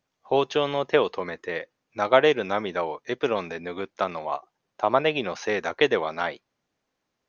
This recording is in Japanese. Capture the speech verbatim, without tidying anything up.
包丁の手を止めて、流れる涙をエプロンで拭ったのは、玉ねぎのせいだけではない。